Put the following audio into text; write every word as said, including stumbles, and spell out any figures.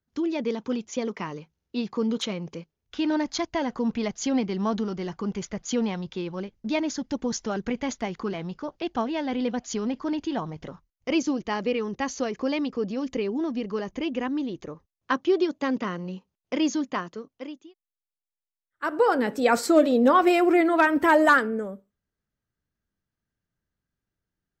pattuglia della polizia locale. Il conducente, che non accetta la compilazione del modulo della contestazione amichevole, viene sottoposto al pretest alcolemico e poi alla rilevazione con etilometro. Risulta avere un tasso alcolemico di oltre uno virgola tre grammi litro. Ha più di ottanta anni. Risultato, ritiro. Abbonati a soli nove e novanta euro all'anno.